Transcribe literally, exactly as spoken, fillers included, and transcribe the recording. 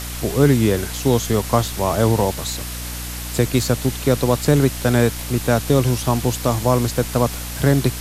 öljyjen suosio kasvaa Euroopassa. Tsekissä tutkijat ovat selvittäneet, mitä teollisuushampusta valmistettavat trendikkäät